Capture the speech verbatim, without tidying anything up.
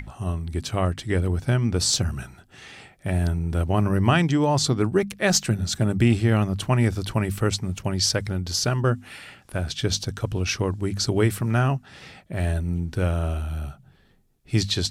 on guitar together with him, The Sermon. And I want to remind you also that Rick Estrin is going to be here on the twentieth, the twenty-first, and the twenty-second of December. That's just a couple of short weeks away from now. And uh, he's just